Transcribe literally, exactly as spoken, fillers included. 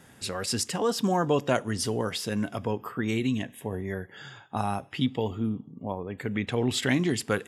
Resources. Tell us more about that resource and about creating it for your uh, people who, well, they could be total strangers, but